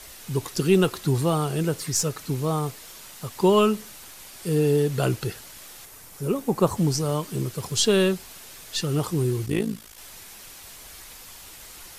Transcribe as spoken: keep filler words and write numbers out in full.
דוקטרינה כתובה, אין לה תפיסה כתובה, הכל אה, בעל פה. זה לא כל כך מוזר אם אתה חושב שאנחנו יהודים,